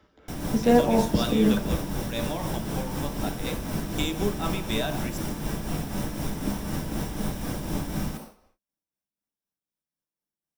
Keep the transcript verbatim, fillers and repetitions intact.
এজনী ছোৱালীৰ লগত প্ৰেমৰ সম্পৰ্কত থাকে সেইবোৰ আমি বেয়া দৃষ্টি